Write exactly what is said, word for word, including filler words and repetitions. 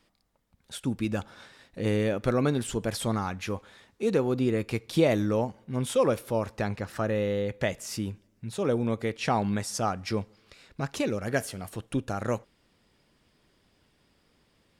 stupida, eh, perlomeno il suo personaggio. Io devo dire che Chiello non solo è forte anche a fare pezzi, non solo è uno che ha un messaggio, ma Chiello, ragazzi, è una fottuta rock.